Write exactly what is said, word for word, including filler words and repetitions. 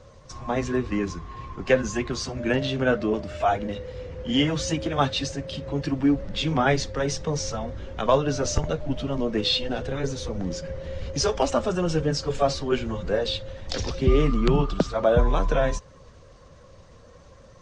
com mais leveza. Eu quero dizer que eu sou um grande admirador do Fagner e eu sei que ele é um artista que contribuiu demais para a expansão, a valorização da cultura nordestina através da sua música. E se eu posso estar fazendo os eventos que eu faço hoje no Nordeste, é porque ele e outros trabalharam lá atrás.